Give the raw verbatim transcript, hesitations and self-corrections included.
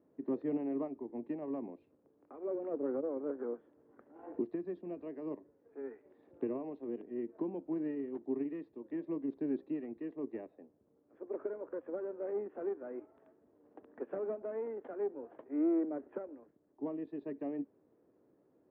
Situación en el banco. ¿Con quién hablamos? Hablo con un atracador de ellos. ¿Usted es un atracador? Sí. Pero vamos a ver, eh, ¿cómo puede ocurrir esto? ¿Qué es lo que ustedes quieren? ¿Qué es lo que hacen? Nosotros queremos que se vayan de ahí y salir de ahí. Que salgan de ahí y salimos y marcharnos. ¿Cuál es exactamente?